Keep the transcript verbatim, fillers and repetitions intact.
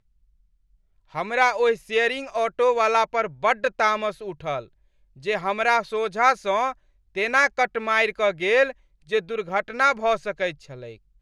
हमरा ओहि शेयरिंग ऑटोवला पर बड्ड तामस उठल जे हमरा सोझाँसँ तेना कट मारि कऽ गेल जे दुर्घटना भऽ सकैत छलैक।